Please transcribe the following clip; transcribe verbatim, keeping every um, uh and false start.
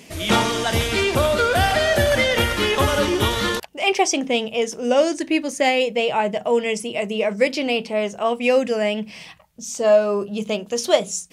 The interesting thing is loads of people say they are the owners, they are the originators of yodeling. So you think the Swiss.